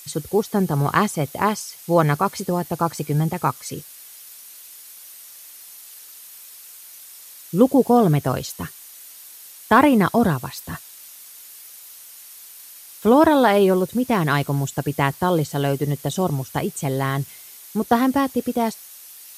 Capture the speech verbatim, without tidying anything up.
Kustantamo Asset S vuonna kaksituhattakaksikymmentäkaksi. Luku kolmetoista. Tarina oravasta. Floralla ei ollut mitään aikomusta pitää tallissa löytynyttä sormusta itsellään, mutta hän päätti pitää